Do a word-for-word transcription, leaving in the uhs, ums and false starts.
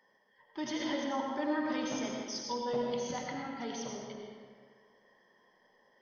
But it has not been replaced since, although a second replacement